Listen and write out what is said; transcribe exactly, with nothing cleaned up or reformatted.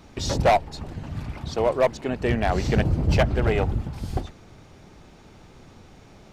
Stopped. So what Rob's going to do now, he's going to check the reel.